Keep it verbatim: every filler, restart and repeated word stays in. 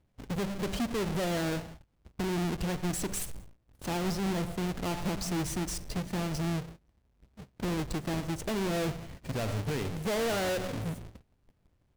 the, the people there, I mean, we're talking six thousand, I think, autopsies since two thousand, early two thousands. Anyway, two thousand three. They are,